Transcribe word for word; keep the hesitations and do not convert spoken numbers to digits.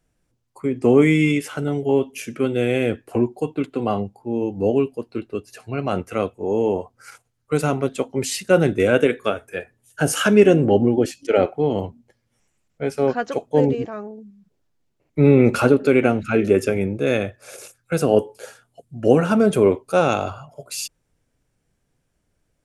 그 너희 사는 곳 주변에 볼 것들도 많고 먹을 것들도 정말 많더라고. 그래서 한번 조금 시간을 내야 될 것 같아. 한 삼 일은 머물고 싶더라고. 그래서 조금 가족들이랑, 음, 가족들이랑 갈 예정인데, 그래서 어, 뭘 하면 좋을까? 혹시